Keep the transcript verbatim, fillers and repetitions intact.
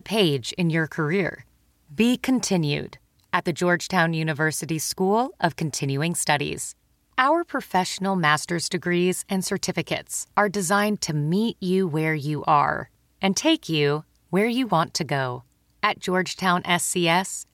page in your career. Be continued at the Georgetown University School of Continuing Studies. Our professional master's degrees and certificates are designed to meet you where you are and take you where you want to go. At Georgetown S C S,